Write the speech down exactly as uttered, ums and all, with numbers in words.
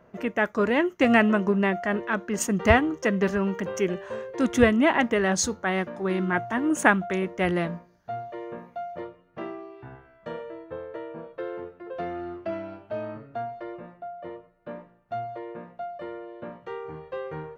Kita goreng dengan menggunakan api sedang cenderung kecil. Tujuannya adalah supaya kue matang sampai dalam.